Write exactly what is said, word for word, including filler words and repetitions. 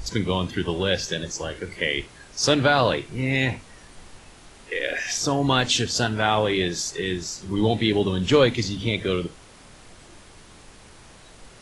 it's been going through the list, and it's like, okay, Sun Valley, yeah, yeah so much of Sun Valley is is we won't be able to enjoy because you can't go to the